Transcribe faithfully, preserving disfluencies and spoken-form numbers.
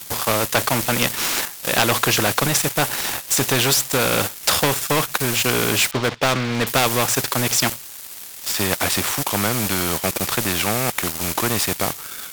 pour euh, t'accompagner. Alors que je la connaissais pas, c'était juste euh, trop fort que je je pouvais pas ne pas avoir cette connexion. C'est assez fou quand même de rencontrer des gens que vous ne connaissez pas,